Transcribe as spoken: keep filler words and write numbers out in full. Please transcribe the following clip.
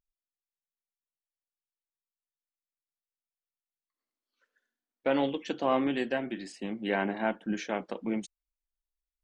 Ben oldukça tahammül eden birisiyim. Yani her türlü şarta uyum